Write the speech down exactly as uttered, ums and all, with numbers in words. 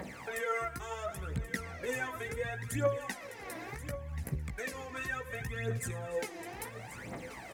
You're hungry. Me have to get you. They know me have to get you.